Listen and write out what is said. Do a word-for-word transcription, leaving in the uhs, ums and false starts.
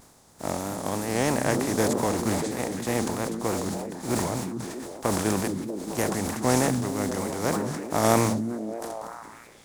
Uh, on the end, actually that's quite a good example. That's quite a good, good one. Probably a little bit gap in between that, but we won't go into that. Um,